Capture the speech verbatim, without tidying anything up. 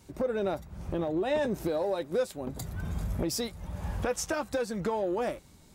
put it in a, in a landfill like this one, you see, that stuff doesn't go away.